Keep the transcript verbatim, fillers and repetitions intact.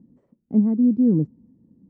And how do you do, Miss